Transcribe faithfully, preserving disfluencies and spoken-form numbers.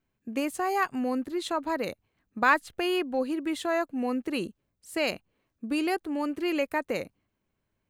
ᱫᱮᱥᱟᱭᱟᱜ ᱢᱚᱱᱛᱨᱤ ᱥᱚᱵᱷᱟ ᱨᱮ ᱵᱟᱡᱯᱮᱭᱤ ᱵᱚᱦᱤᱨᱵᱤᱥᱚᱭᱚᱠ ᱢᱚᱱᱛᱨᱤ ᱥᱮ ᱵᱤᱞᱟᱹᱛ ᱢᱚᱱᱛᱨᱤ ᱞᱮᱠᱟᱛᱮ